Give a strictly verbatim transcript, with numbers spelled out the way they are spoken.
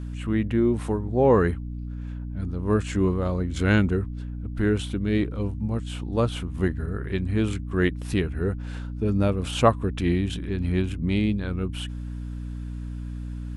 which we do for glory, and the virtue of Alexander appears to me of much less vigor in his great theatre than that of Socrates in his mean and obscure.